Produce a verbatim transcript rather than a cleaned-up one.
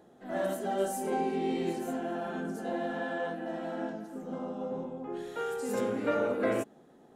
As the seasons ebb and flow, to your grace.